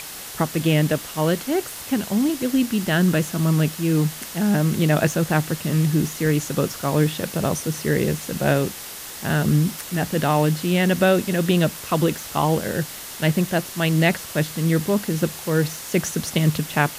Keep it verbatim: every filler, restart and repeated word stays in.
propaganda politics can only really be done by someone like you, um, you know, a South African who's serious about scholarship, but also serious about um, methodology and about, you know, being a public scholar. And I think that's my next question. Your book is, of course, six substantive chapters